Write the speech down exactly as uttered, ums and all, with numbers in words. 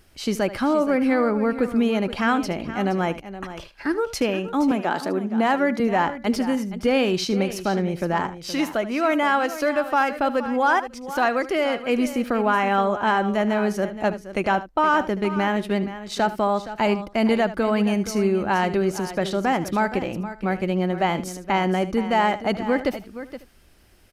she's like, come over in here and work with me in accounting. And I'm like, accounting? Oh my gosh, I would never do that. And to this day, she makes fun of me for that. She's like, you are now a certified public what? So I worked at A B C for a while. Um, then there was a, a, they got bought, the big management shuffle. I ended up going into uh, doing some special events, marketing, marketing and events. And I did that. I worked a